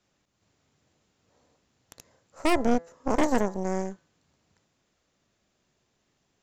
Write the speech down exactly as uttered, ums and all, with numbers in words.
хабиб разрывная